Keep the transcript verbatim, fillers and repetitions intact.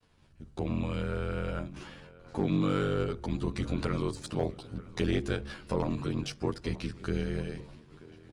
como, uh, como, uh, como estou aqui como treinador de futebol Calheta, falar um bocadinho de desporto, que é aquilo que,